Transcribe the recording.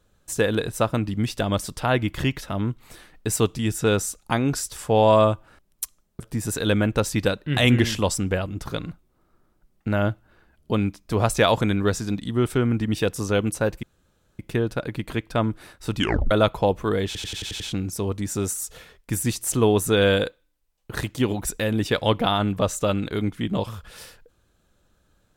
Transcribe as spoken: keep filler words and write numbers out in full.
der Sachen, die mich damals total gekriegt haben, ist so dieses Angst vor dieses Element, dass sie da mhm. eingeschlossen werden drin. Ne? Und du hast ja auch in den Resident Evil Filmen, die mich ja zur selben Zeit ge- gekillt, gekriegt haben, so die Umbrella Corporation, so dieses gesichtslose, regierungsähnliche Organ, was dann irgendwie noch